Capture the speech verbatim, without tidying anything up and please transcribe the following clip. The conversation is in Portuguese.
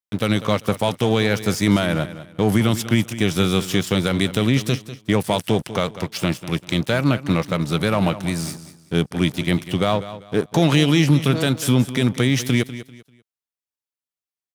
António Costa faltou a esta cimeira. Ouviram-se críticas das associações ambientalistas. Ele faltou por, por questões de política interna, que nós estamos a ver, há uma crise eh, política em Portugal. Eh, com realismo, tratando-se de um pequeno país, teria